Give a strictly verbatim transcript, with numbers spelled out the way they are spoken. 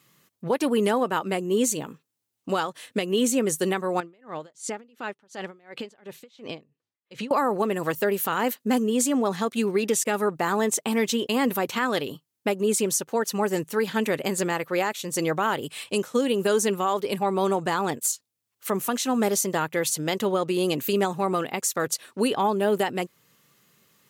What do we know about magnesium? Well, magnesium is the number one mineral that seventy-five percent of Americans are deficient in. If you are a woman over thirty-five, magnesium will help you rediscover balance, energy, and vitality. Magnesium supports more than three hundred enzymatic reactions in your body, including those involved in hormonal balance. From functional medicine doctors to mental well-being and female hormone experts, we all know that magnesium